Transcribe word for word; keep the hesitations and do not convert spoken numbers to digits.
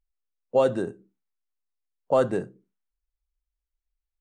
قد قد